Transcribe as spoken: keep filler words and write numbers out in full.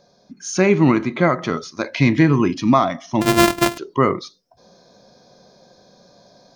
savouring the characters that came vividly to mind from the prose.